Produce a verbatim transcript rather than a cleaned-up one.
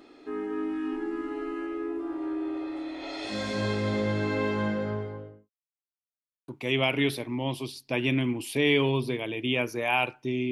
Porque hay barrios hermosos, está lleno de museos, de galerías de arte.